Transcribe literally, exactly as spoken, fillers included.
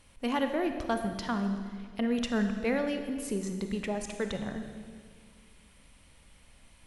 They had a very pleasant time and returned barely in season to be dressed for dinner.